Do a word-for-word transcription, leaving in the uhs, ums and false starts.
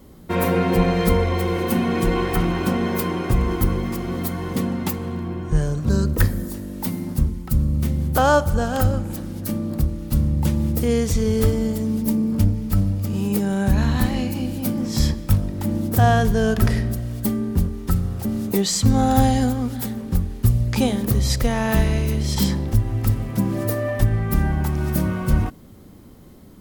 The look of love is in your eyes. I look, your smile can't disguise.